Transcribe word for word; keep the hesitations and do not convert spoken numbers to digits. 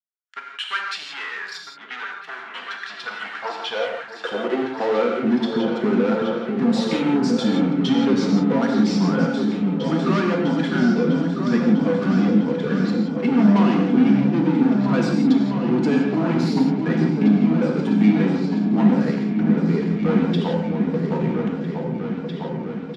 For twenty years, you've been informed of contemporary culture, comedy, horror, political thriller, from schemes to Judas and the Black Messiah. We're growing up in Canada, taking part in the project. In your mind, when you lived in the present, was there always something in you that would be this one day, I'm going to be at the very top of the Hollywood.